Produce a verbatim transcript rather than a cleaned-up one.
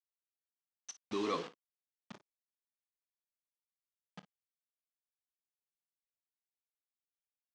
Duro.